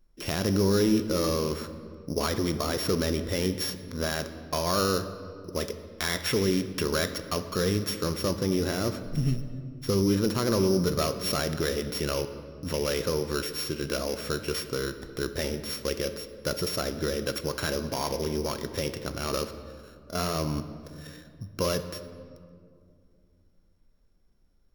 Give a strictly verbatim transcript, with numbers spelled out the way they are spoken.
category of why do we buy so many paints that are like actually direct upgrades from something you have. Mm-hmm. So we've been talking a little bit about side grades, you know, Vallejo versus Citadel for just their, their paints. Like it's, that's a side grade. That's what kind of bottle you want your paint to come out of. Um, but